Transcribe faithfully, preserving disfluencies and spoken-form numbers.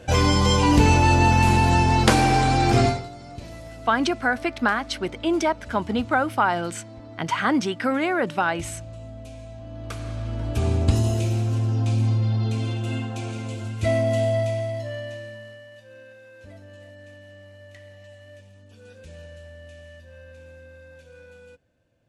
Find your perfect match with in-depth company profiles and handy career advice.